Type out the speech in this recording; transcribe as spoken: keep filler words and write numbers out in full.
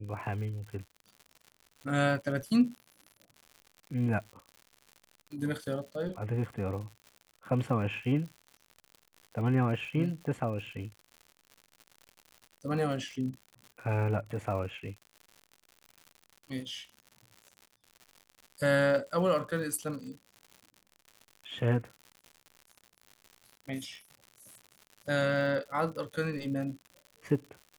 محامين وكده. آه تلاتين. لا اديني اختيارات طيب. اديك اختيارات: خمسة وعشرين، تمانية وعشرين، تسعة وعشرين. تمانية وعشرين. آه لا تسعة وعشرين. ماشي. آه أول أركان الإسلام إيه؟ الشهادة. ماشي. آه عدد أركان الإيمان؟ ستة.